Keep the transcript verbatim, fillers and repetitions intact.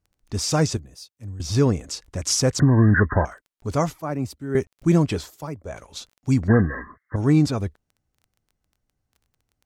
decisiveness, and resilience that sets Marines apart. With our fighting spirit, we don't just fight battles, we win them. Marines are the